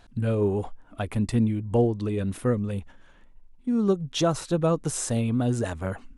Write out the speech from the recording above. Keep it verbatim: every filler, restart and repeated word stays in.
"No," I continued boldly and firmly, "you look just about the same as ever.